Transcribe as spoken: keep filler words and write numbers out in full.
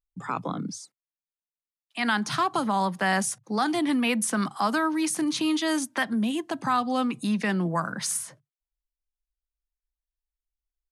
problems. And on top of all of this, London had made some other recent changes that made the problem even worse.